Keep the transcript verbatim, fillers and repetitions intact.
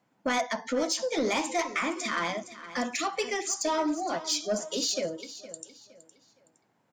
While approaching the Lesser Antilles, a tropical storm watch was issued.